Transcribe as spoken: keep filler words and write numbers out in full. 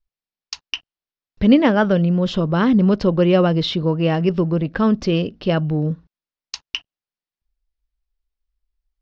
Penina Gathoni Muchomba nĩ mũtongoria wa gĩcigo gĩa Gĩthũngũri County, Kiambu.